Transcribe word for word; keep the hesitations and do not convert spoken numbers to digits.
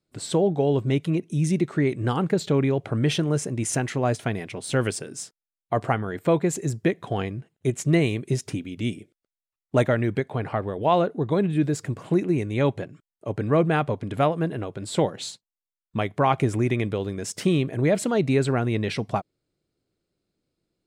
the sole goal of making it easy to create non-custodial, permissionless, and decentralized financial services. Our primary focus is Bitcoin. Its name is T B D. Like our new Bitcoin hardware wallet, we're going to do this completely in the open. Open roadmap, open development, and open source. Mike Brock is leading and building this team, and we have some ideas around the initial platform.